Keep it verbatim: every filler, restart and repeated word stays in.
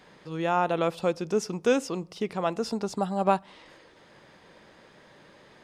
So, ja, da läuft heute das und das und hier kann man das und das machen, aber